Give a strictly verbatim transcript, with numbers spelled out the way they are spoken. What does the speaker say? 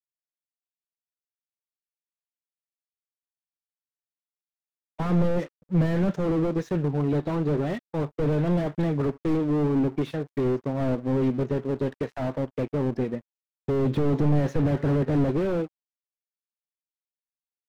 हाँ, मैं मैं ना थोड़ी बहुत इसे ढूंढ लेता हूँ जगह, और फिर है ना मैं अपने ग्रुप पे वो लोकेशन दे देता हूँ, वही बजट वजट के साथ और क्या क्या वो दे दें, तो जो तुम्हें ऐसे बेटर बेटर लगे।